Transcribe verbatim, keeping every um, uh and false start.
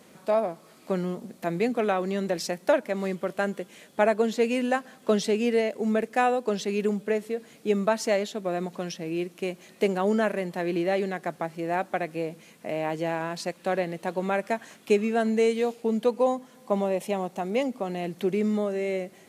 todos, con, también con la unión del sector, que es muy importante, para conseguirla, conseguir un mercado, conseguir un precio y en base a eso podemos conseguir que tenga una rentabilidad y una capacidad para que eh, haya sectores en esta comarca que vivan de ello junto con, como decíamos también, con el turismo de,